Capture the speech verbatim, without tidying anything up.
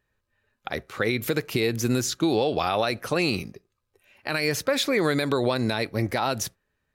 I prayed for the kids in the school while I cleaned. And I especially remember one night when God's